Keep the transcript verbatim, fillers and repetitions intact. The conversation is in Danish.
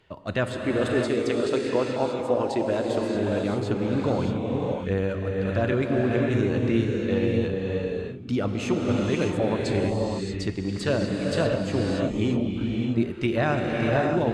Og derfor bliver vi også nødt til at tænke os rigtig godt op i forhold til, hvad er det så for nogle alliancer, vi indgår i. Øh, og der er det jo ikke nogen hemmelighed, at det, øh, de ambitioner, der ligger i forhold til, til det militære, militære dimension i E U, det, det er, det er uafhængigt.